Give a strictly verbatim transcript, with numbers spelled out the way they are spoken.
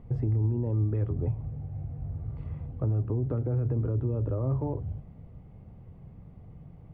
se ilumina en verde. Cuando el producto alcanza temperatura de trabajo,